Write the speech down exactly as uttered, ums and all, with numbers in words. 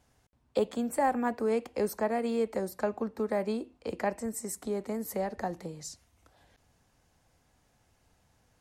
Ekintza armatuek euskarari eta euskal kulturari ekartzen zizkieten zehar kalteez.